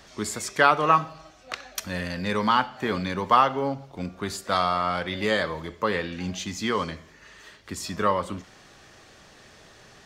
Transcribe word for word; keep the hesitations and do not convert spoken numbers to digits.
Questa scatola eh, nero matte o nero opaco con questo rilievo che poi è l'incisione che si trova sul